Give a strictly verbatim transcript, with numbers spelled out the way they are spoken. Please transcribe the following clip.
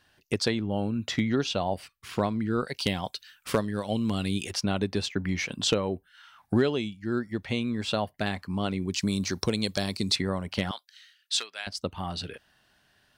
It's a loan to yourself from your account, from your own money. It's not a distribution. So really, you're you're paying yourself back money, which means you're putting it back into your own account. So that's the positive.